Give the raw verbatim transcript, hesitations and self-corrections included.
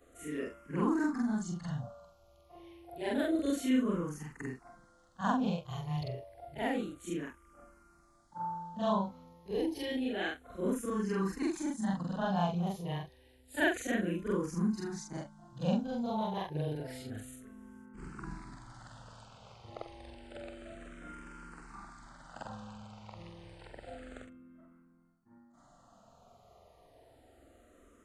する朗読の時間。山本周五郎作雨上がるだいいちわ。なお文中には放送上不適切な言葉がありますが、作者の意図を尊重して原文のまま朗読します。